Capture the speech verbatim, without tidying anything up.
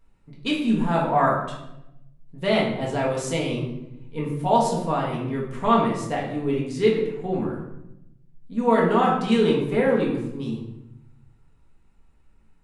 If you have art, then, as I was saying, in falsifying your promise that you would exhibit Homer, you are not dealing fairly with me.